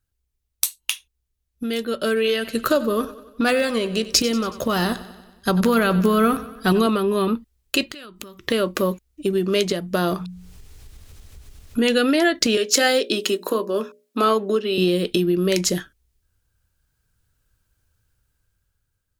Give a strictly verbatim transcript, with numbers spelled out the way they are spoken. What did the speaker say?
Mego oryeyo kikopo ma rangigi tye makwar, aboro aboro, angom angom ki te opok te opok i wi meja bao. Mego mito tiyo cai i kikopo ma ogudo iye i wi meja.